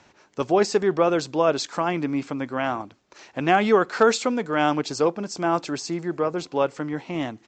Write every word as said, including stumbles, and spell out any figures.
The voice of your brother's blood is crying to me from the ground. And now you are cursed from the ground, which has opened its mouth to receive your brother's blood from your hand.